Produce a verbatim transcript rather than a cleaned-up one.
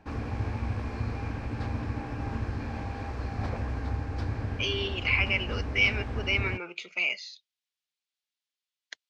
ايه الحاجة اللي قدامك ودايما ما بتشوفهاش؟